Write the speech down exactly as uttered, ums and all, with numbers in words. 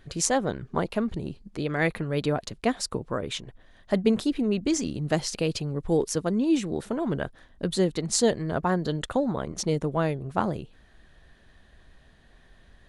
twenty-seven, my company, the American Radioactive Gas Corporation, had been keeping me busy investigating reports of unusual phenomena observed in certain abandoned coal mines near the Wyoming Valley.